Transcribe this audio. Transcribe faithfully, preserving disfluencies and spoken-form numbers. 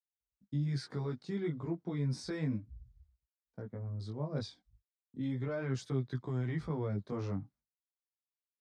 и сколотили группу Insane, так она называлась, и играли что-то такое рифовое тоже.